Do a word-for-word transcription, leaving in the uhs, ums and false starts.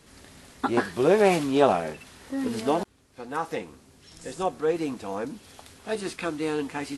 Yeah, blue and yellow. It's not for nothing. It's not breeding time. They just come down in case